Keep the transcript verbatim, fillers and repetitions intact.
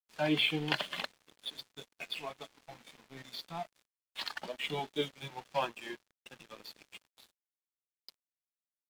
station. It's just that that's where I got the function really stuck. And I'm sure Googling will find you and you've got a solution.